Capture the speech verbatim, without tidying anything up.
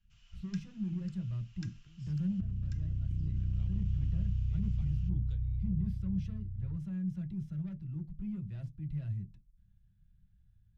Social मीडियाच्या बाबतीत डझनभर पर्याय असले तरी ट्विटर आणि फेसबुक ही निसंशय व्यवसायांसाठी सर्वात लोकप्रिय व्यासपीठे आहेत.